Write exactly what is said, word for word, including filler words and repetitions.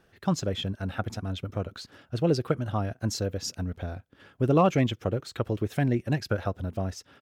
conservation and habitat management products, as well as equipment hire and service and repair. With a large range of products coupled with friendly and expert help and advice,